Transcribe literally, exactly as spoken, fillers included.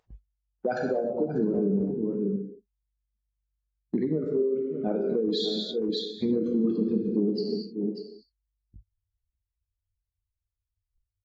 Dankjewel, komt heel worden. U ging ervoor naar het kruis, kruis, ging ervoor tot in de dood, dood.